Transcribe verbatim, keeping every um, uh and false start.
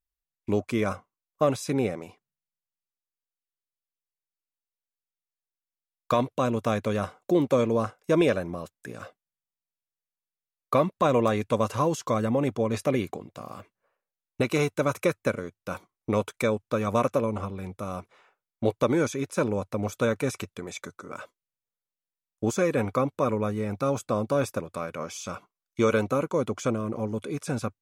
Lukija Anssi Niemi. Kamppailutaitoja, kuntoilua ja mielenmalttia. Kamppailulajit ovat hauskaa ja monipuolista liikuntaa. Ne kehittävät ketteryyttä, notkeutta ja vartalonhallintaa, mutta myös itseluottamusta ja keskittymiskykyä. Useiden kamppailulajien tausta on taistelutaidoissa, joiden tarkoituksena on ollut itsensä